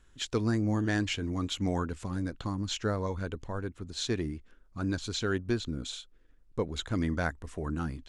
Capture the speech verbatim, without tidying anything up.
The Langmore mansion once more defined that Thomas Strello had departed for the city on necessary business, but was coming back before night.